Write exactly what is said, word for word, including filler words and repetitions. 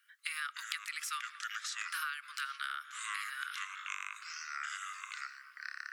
Eh, och att det liksom det här moderna eh,